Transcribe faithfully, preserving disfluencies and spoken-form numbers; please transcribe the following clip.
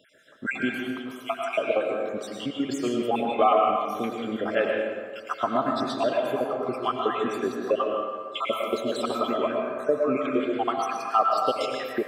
Maybe continuously want rather than thinking in your head, I manage this, I don't feel like I'm going to do this, but I feel like this myself anyway. Probably the mindset to have such a